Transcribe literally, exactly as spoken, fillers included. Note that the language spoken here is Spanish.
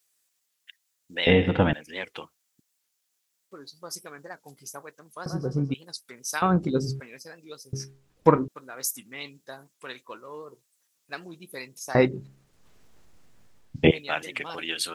Eso también es cierto. Por eso básicamente la conquista fue tan fácil. Los indígenas pensaban que los españoles eran dioses por, por la vestimenta, por el color, eran muy diferentes a ellos. Eh, parce, qué curioso